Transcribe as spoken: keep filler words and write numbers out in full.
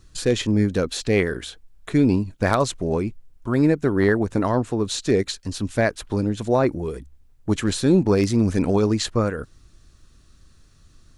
Session moved upstairs, Cooney, the houseboy, bringing up the rear with an armful of sticks and some fat splinters of lightwood, which were soon blazing with an oily sputter.